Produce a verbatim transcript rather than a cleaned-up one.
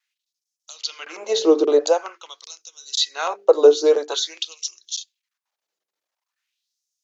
Els amerindis l'utilitzaven com a planta medicinal per les irritacions dels ulls.